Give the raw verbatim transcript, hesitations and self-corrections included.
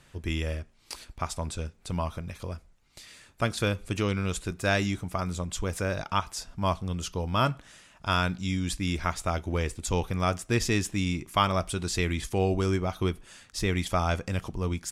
will be uh, passed on to, to Mark and Nicola. Thanks for, for joining us today. You can find us on Twitter at marking underscore man and use the hashtag Where's the Talking Lads. This is the final episode of Series four. We'll be back with Series five in a couple of weeks'